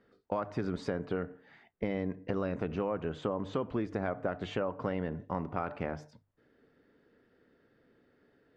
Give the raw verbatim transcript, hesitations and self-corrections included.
Autism Center in Atlanta, Georgia. So I'm so pleased to have Doctor Cheryl Kleiman on the podcast.